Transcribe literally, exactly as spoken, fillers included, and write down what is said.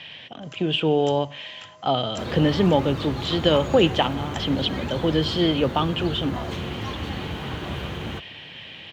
啊，譬如说，呃，可能是某个组织的会长啊，什么什么的，或者是有帮助什么